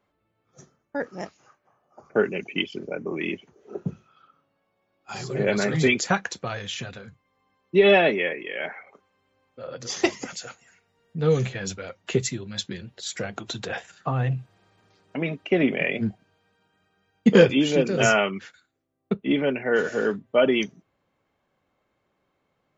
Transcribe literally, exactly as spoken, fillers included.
Pertinent. Pertinent pieces, I believe. I would and I think attacked by a shadow. Yeah, yeah, yeah. Uh, it doesn't matter. No one cares about Kitty almost being strangled to death. Fine. I mean, Kitty may. Yeah, but even um, even her her buddy